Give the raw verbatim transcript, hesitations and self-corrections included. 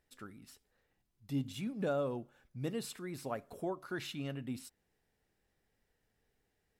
ministries. Did you know ministries like Core Christianity